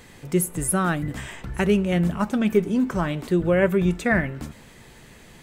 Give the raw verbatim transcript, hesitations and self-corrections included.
this design, adding an automated incline to wherever you turn.